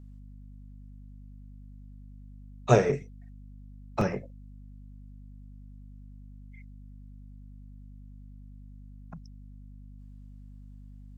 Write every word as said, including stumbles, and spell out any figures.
はい。はい。